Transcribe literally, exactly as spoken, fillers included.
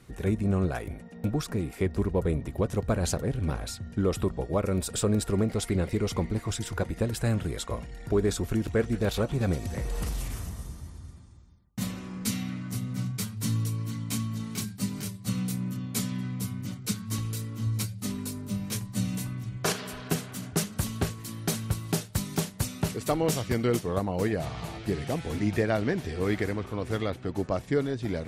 Trading online. Busque I G Turbo veinticuatro para saber más. Los Turbo Warrants son instrumentos financieros complejos y su capital está en riesgo. Puede sufrir pérdidas rápidamente. Estamos haciendo el programa hoy a pie de campo, literalmente. Hoy queremos conocer las preocupaciones y las